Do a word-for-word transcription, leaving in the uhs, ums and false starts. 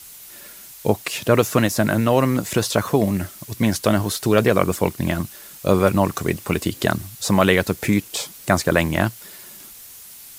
Och det har då funnits en enorm frustration, åtminstone hos stora delar av befolkningen, över nollcovid-politiken som har legat och pyrt ganska länge.